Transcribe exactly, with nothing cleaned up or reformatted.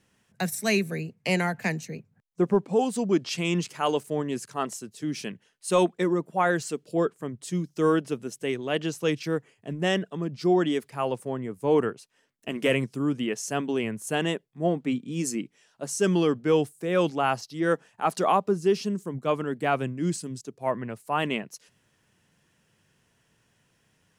of slavery in our country. The proposal would change California's constitution, so it requires support from two-thirds of the state legislature and then a majority of California voters. And getting through the Assembly and Senate won't be easy. A similar bill failed last year after opposition from Governor Gavin Newsom's Department of Finance.